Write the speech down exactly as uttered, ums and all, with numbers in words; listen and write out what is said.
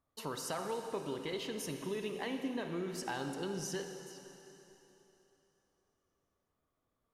for several publications including Anything That Moves and Unzipped.